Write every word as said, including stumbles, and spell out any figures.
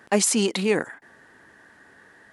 I see it here.